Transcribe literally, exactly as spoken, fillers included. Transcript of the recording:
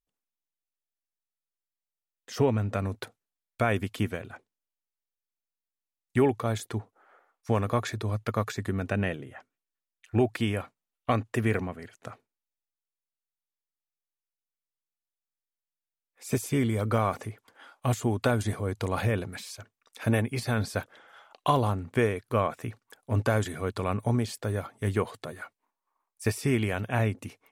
Suomentanut Päivi Kivelä. Julkaistu vuonna kaksituhattakaksikymmentäneljä. Lukija Antti Virmavirta. Cecilia Gaathi asuu täysihoitola Helmessä. Hänen isänsä Alan V. Gaathi on täysihoitolan omistaja ja johtaja. Cecilian äiti